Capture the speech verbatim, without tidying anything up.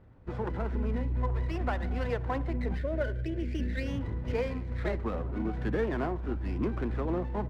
The sort of person we need. Overseen by the newly appointed controller of B B C Three, James Treadwell, who was today announced as the new controller of